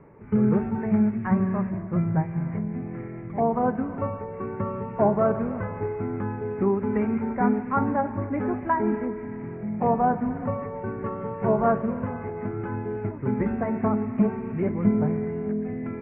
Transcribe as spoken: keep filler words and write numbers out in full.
Du musst mir einfach so sein, aber du, aber du, du denkst ganz anders, nicht so klein bist, aber du, aber du, du bist einfach echt, mir wohl sein.